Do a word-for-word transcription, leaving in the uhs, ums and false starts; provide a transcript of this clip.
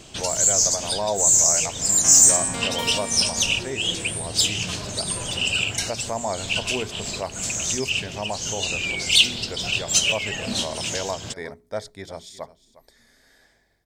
edeltävänä lauantaina ja siellä oli katsomassa seitsemänkymmentätuhatta ihmistä. Tässä samaisessa puistossa, just siinä samassa kohdassa, ykkös- ja kasitossaara pelattiin tässä kisassa.